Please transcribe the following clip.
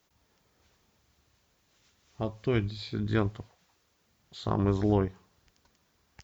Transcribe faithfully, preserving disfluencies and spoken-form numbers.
а то из диссидентов самый злой